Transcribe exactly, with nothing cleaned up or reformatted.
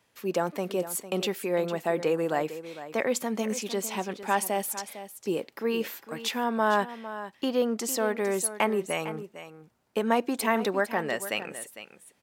if we don't think it's interfering with our daily life, there are some things you just haven't processed, be it grief or trauma, eating disorders, anything. It might be time to work on those things.